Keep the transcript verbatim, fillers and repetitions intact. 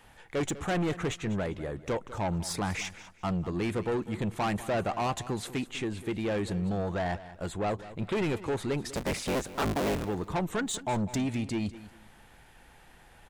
Go to premier christian radio dot com slash unbelievable. You can find further articles, features, videos and more there as well, including of course links to this year's Unbelievable the Conference on D V D